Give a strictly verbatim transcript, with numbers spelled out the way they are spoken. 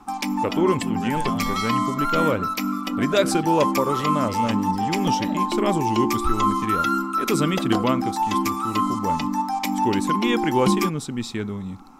в котором студентов никогда не публиковали. Редакция была поражена знаниями юноши и сразу же выпустила материал. Это заметили банковские структуры Кубани. Вскоре Сергея пригласили на собеседование.